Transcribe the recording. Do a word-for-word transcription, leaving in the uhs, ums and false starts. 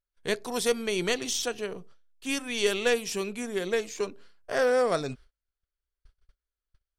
Έκρουσε με η μέλισσα και κύριε Λέισον, κύριε Λέισον, έβαλε